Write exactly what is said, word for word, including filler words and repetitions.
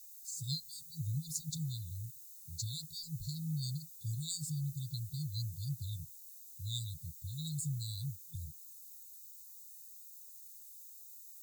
శ్రీవారిని విమర్శించిన వాళ్ళు జాతీయోద్యమంలోని కిరాయి సైనికుల కంటే వర్గం కాదు. వాళ్ళకి కావాల్సిందే